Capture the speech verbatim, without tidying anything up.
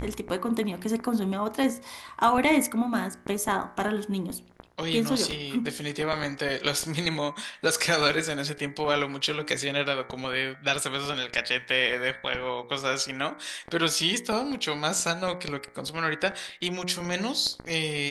el tipo de contenido que se consume ahora es, ahora es como más pesado para los niños, Oye, no, pienso yo. sí, definitivamente. Los mínimo, los creadores en ese tiempo a lo mucho lo que hacían era como de darse besos en el cachete de juego, cosas así, ¿no? Pero sí estaba mucho más sano que lo que consumen ahorita y mucho menos eh,